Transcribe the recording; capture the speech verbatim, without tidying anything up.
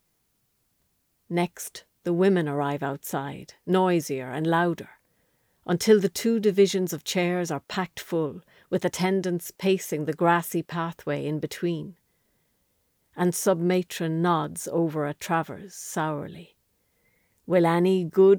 Next, the women arrive outside, noisier and louder, until the two divisions of chairs are packed full, with attendants pacing the grassy pathway in between. And Sub-Matron nods over at Travers sourly. "Will any good